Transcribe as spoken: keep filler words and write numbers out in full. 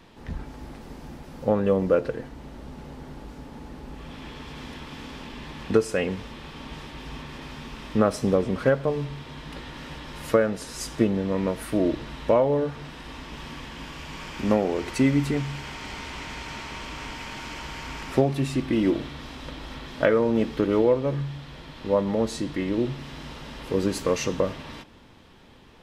only on battery. The same. Nothing doesn't happen. Fans spinning on a full power. No activity. Faulty C P U. I will need to reorder one more C P U for this Toshiba